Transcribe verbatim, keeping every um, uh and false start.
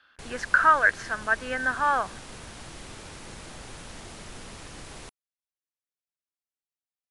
He's collared somebody in the hall.